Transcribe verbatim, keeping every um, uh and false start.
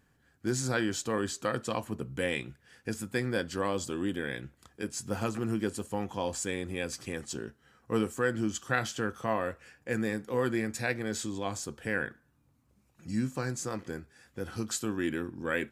This is how your story starts off with a bang. It's the thing that draws the reader in. It's the husband who gets a phone call saying he has cancer, or the friend who's crashed her car, and the, or the antagonist who's lost a parent. You find something that hooks the reader right